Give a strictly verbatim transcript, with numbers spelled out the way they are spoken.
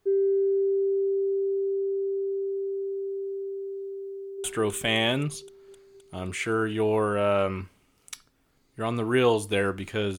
Astro fans, I'm sure you're um, you're on the reels there because